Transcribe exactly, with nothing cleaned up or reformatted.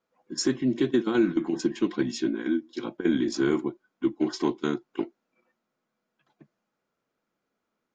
C'est une cathédrale de conception traditionnelle qui rappelle les œuvres de Constantin Thon.